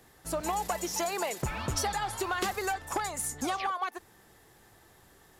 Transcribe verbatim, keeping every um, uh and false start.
So nobody shaming. Shout outs to my heavy load queens.